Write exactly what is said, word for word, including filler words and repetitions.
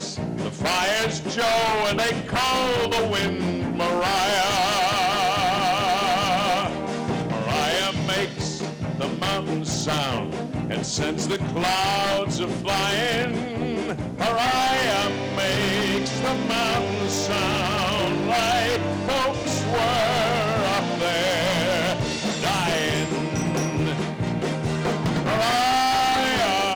The fire's Joe and they call the wind Mariah. Mariah makes the mountains sound and sends the clouds a-flying. Mariah makes the mountains sound like folks were up there dying. Mariah.